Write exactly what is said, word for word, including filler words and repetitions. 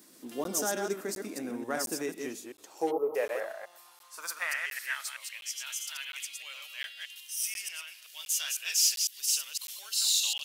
one side really crispy and the rest of it is totally dead air. So this pan is now smoking, so now's the time to get some oil in there. Season up one side of this with some coarse salt.